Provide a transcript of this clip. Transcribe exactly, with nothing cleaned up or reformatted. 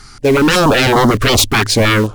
The remaining eight other prospects are